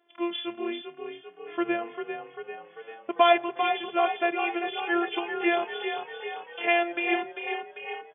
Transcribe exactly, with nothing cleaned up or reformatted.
exclusively for them. For them. For them. For them. The Bible teaches us that even spiritual gifts can be